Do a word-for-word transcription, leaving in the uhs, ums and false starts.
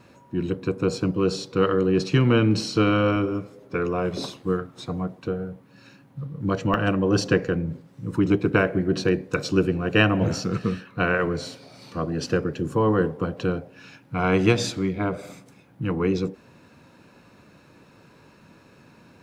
If you looked at the simplest, uh, earliest humans, uh, their lives were somewhat uh, much more animalistic, and if we looked it back, we would say that's living like animals. uh, it was probably a step or two forward, but uh, uh, yes, we have you know ways of